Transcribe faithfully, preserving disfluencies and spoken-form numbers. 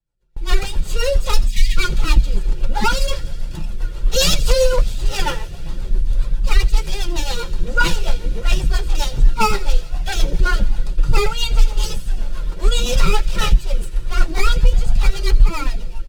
There are two sets of patches. One into here. Patches in there. Right in. Raise those hands. Only in. Good. Chloe and Denise, lead our patches. That won't be just coming apart.